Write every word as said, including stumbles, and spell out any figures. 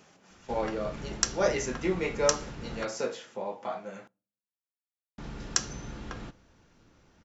for your in what is a deal maker in your search for a partner?